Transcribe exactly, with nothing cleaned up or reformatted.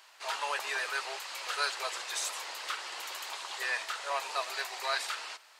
I'm nowhere near their level, but those guys are just, yeah, they're on another level, guys.